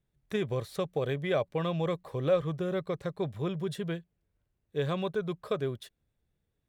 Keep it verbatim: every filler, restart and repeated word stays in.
ଏତେ ବର୍ଷ ପରେ ବି ଆପଣ ମୋର ଖୋଲା ହୃଦୟର କଥାକୁ ଭୁଲ୍ ବୁଝିବେ, ଏହା ମୋତେ ଦୁଃଖ ଦେଉଛି।